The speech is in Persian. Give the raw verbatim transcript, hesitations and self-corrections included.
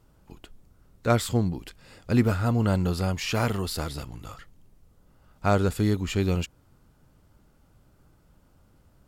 بود. درس خون بود ولی به همون اندازه هم شر و سرزبوندار. هر دفعه یه گوشه دانش